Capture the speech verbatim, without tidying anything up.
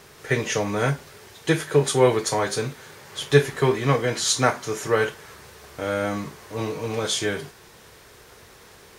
pinch on there. It's difficult to over tighten. It's difficult, you're not going to snap the thread um, un unless you